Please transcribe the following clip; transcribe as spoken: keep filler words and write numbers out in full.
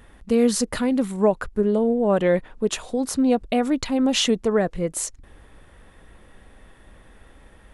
There's a kind of rock below water which holds me up every time I shoot the rapids.